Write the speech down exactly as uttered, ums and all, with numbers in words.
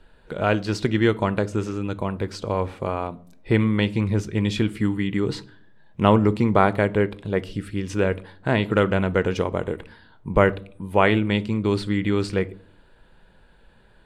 I'll just to give you a context, this is in the context of uh, him making his initial few videos. Now looking back at it, like he feels that eh, he could have done a better job at it. But while making those videos, like